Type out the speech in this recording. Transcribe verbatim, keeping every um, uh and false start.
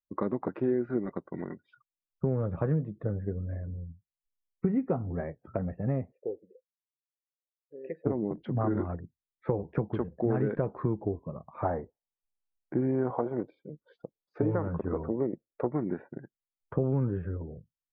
かどっか経由するのかと思いました。そうなんです。初めて行ったんですけどね、もうくじかんぐらいかかりましたね、飛行機で。結構もう直まあまあある。そう、直で。直行で成田空港から。はい。えー、初めて知りました。スリランカから飛ぶん、飛ぶんですね。飛ぶんですよ。